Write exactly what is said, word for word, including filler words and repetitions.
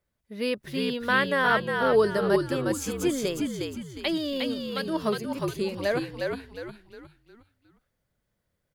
Referee, ꯃꯥꯅ ꯕꯣꯜꯗ ꯃꯇꯤꯜ ꯁꯤꯠꯆꯤꯜꯂꯦ꯫ ꯑꯩ ꯃꯗꯨ ꯍꯧꯖꯤꯛꯇꯤ ꯊꯦꯡꯂꯔꯣꯏ꯫